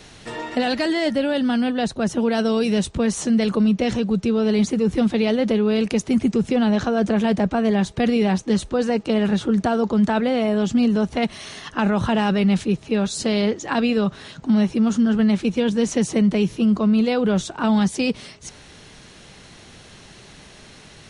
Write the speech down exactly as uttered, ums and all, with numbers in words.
El alcalde de Teruel, Manuel Blasco, ha asegurado hoy, después del comité ejecutivo de la institución ferial de Teruel, que esta institución ha dejado atrás la etapa de las pérdidas después de que el resultado contable de dos mil doce arrojara beneficios. Eh, ha habido, como decimos, unos beneficios de sesenta y cinco mil euros. Aún así,